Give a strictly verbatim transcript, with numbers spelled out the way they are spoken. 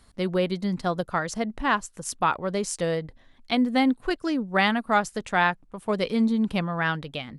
They waited until the cars had passed the spot where they stood, and then quickly ran across the track before the engine came around again.